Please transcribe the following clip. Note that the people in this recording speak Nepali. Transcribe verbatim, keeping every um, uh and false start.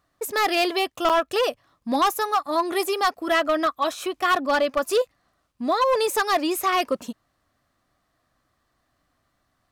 यसमा रेलवे क्लर्कले मसँग अङ्ग्रेजीमा कुरा गर्न अस्वीकार गरेपछि म उनीसँग रिसाएको थिएँ।